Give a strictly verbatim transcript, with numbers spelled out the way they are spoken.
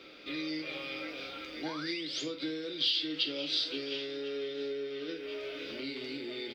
محیط و دل شکسته